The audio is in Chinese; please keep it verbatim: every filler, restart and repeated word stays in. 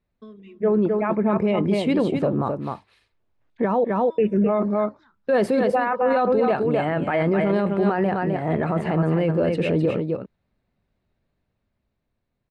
有你加不上偏远地区的五分嘛。然后然后为什么？对，所以大家都要读两年，把研究生要读满两年，然后才能那个就是有有。